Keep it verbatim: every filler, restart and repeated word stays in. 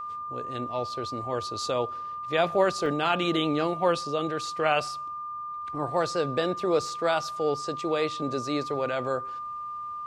in ulcers in horses. So if you have horses that are not eating, young horses under stress, or horses that have been through a stressful situation, disease or whatever,